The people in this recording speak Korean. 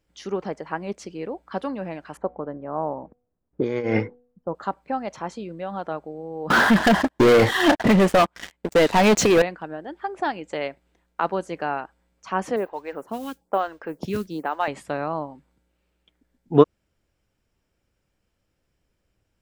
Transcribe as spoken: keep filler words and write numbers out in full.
주로 다 이제 당일치기로 가족 여행을 갔었거든요. 예. 저 가평에 잣이 유명하다고. 예. 그래서 이제 당일치기 여행 가면은 항상 이제 아버지가 잣을 거기서 사왔던 그 기억이 남아 있어요. 뭐,